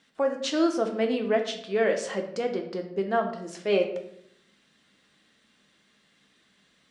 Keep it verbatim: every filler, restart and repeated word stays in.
for the chills of many wretched years had deadened and benumbed his faith.